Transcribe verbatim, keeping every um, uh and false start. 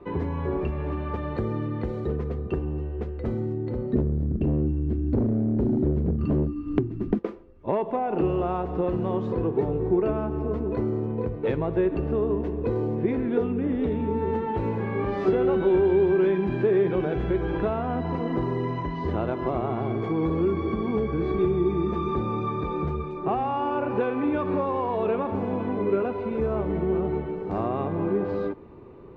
Ho parlato al nostro buon curato e m'ha detto, figlio mio, se l'amore in te non è peccato, sarà pago il tuo desiderio. Arde il mio cuore, ma pure la fiamma